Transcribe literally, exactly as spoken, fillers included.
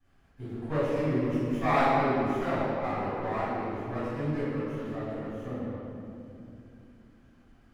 There's a question which you decide for yourself. I replied with as much indifference as I could assume.